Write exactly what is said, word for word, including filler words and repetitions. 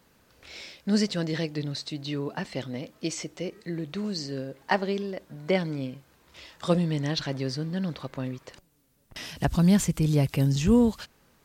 Nous étions en direct de nos studios à Ferney et c'était le douze avril dernier. Remue Ménage, Radio Zone quatre-vingt-treize point huit. La première, c'était il y a quinze jours.